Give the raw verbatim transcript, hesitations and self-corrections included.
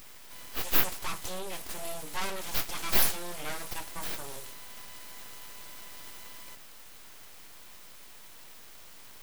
Je constatai le plus une bonne respiration lente et profonde.